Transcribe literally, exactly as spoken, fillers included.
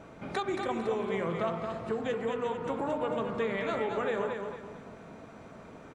कभी कमजोर नहीं होता, क्योंकि जो लोग टुकड़ों में बनते हैं ना वो बड़े होते